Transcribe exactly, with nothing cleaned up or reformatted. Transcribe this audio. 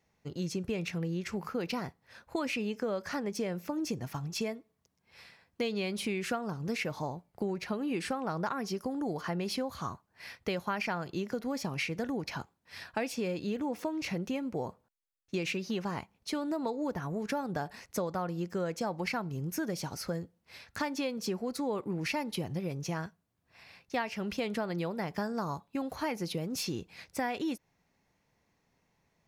已经变成了一处客栈，或是一个看得见风景的房间。那年去双廊的时候，古城与双廊的二级公路还没修好，得花上一个多小时的路程，而且一路风尘颠簸，也是意外，就那么误打误撞地走到了一个叫不上名字的小村，看见几户做乳扇卷的人家，压成片状的牛奶干酪用筷子卷起，在一